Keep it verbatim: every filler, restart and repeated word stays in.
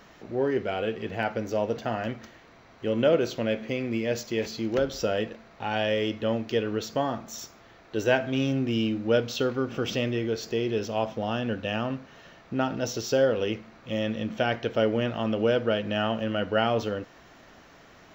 worry about it. It happens all the time. You'll notice when I ping the S D S U website, I don't get a response. Does that mean the web server for San Diego State is offline or down? Not necessarily. And in fact, if I went on the web right now in my browser